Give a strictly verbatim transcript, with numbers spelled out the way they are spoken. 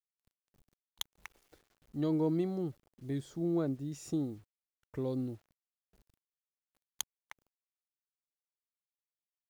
Nyonggo mimu besuan disi klonu.